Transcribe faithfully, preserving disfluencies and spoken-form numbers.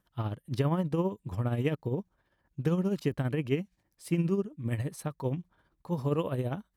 ᱟᱨ ᱡᱟᱣᱟᱭ ᱫᱚ ᱜᱷᱚᱲᱟᱭᱮᱭᱟ ᱠᱚ ᱫᱟᱹᱣᱲᱟᱹ ᱪᱮᱛᱟᱱ ᱨᱮᱜᱮ ᱥᱤᱸᱫᱩᱨ ᱢᱮᱲᱦᱮᱫ ᱥᱟᱠᱚᱢ ᱠᱚ ᱦᱚᱨᱚᱜ ᱟᱭᱟ ᱾